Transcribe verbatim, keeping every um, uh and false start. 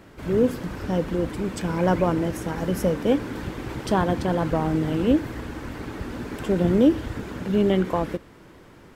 Sky blue వచ్చింది. చాలా బాగున్నాయి శారీస్ అయితే, చాలా చాలా బాగున్నాయి. చూడండి గ్రీన్ అండ్ కాఫీ